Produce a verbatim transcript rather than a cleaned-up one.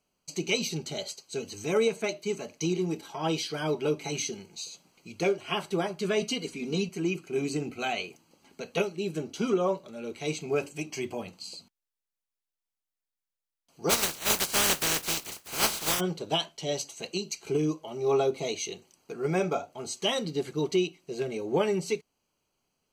investigation test, so it's very effective at dealing with high shroud locations. You don't have to activate it if you need to leave clues in play, but don't leave them too long on a location worth victory points. Roman's Elder ability is plus one to that test for each clue on your location, but remember, on standard difficulty there's only a one in six